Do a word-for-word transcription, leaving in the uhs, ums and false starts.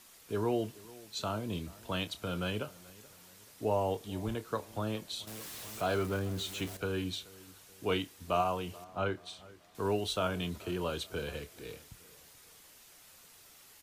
They're all sown in plants per metre, while your winter crop plants, faba beans, chickpeas, wheat, barley, oats, are all sown in kilos per hectare.